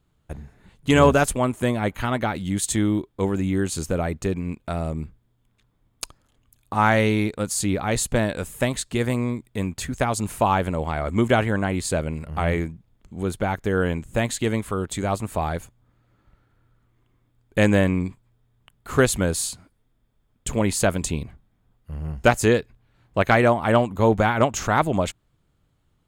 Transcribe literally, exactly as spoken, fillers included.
You know, that's one thing I kind of got used to over the years is that I didn't, um, I, let's see, I spent a Thanksgiving in two thousand five in Ohio. I moved out here in ninety-seven. Mm-hmm. I was back there in Thanksgiving for two thousand five. And then Christmas twenty seventeen. Mm-hmm. That's it. Like I don't, I don't go back. I don't travel much.